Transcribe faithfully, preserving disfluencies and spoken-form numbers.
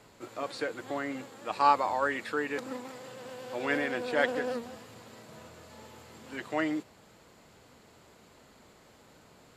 Upsetting the queen. The hive I already treated. I went in and checked it. The queen